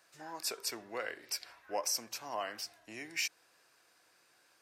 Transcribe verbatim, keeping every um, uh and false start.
Smarter to wait what sometimes you should.